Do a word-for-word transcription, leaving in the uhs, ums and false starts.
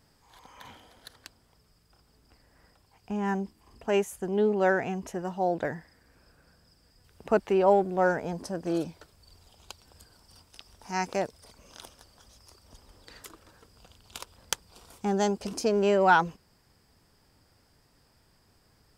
and place the new lure into the holder. Put the old lure into the packet, and then continue um,